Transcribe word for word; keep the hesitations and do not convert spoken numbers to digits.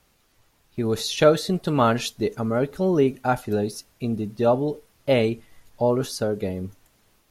He was chosen to manage the American League affiliates in the Double-A All-Star Game.